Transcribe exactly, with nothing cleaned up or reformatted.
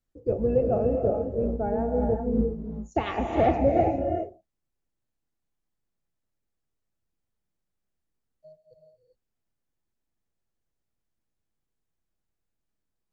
Kiểu mình lên đó thì kiểu mình gọi là mình được xả stress với lại.